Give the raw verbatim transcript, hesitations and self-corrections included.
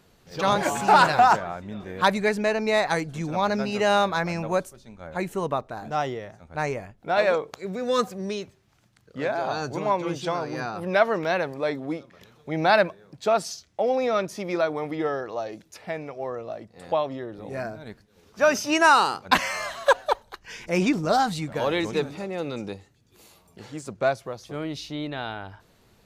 John Cena. Have you guys met him yet? Are, do you want to meet him? I mean, what's how you feel about that? Not yet. Not yet. Not yet. We want to meet. Yeah, we want to meet John. Yeah. We've never met him. Like we, we met him just only on T V, like when we were like ten or like twelve years old. Yeah. John Cena. Hey, he loves you guys. 어릴 때 팬이었는데. He's the best wrestler. John Cena.